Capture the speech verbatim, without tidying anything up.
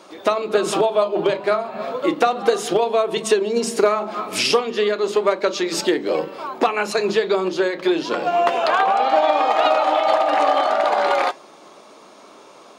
Tamte słowa Ubeka i tamte słowa wiceministra w rządzie Jarosława Kaczyńskiego, pana sędziego Andrzeja Kryże.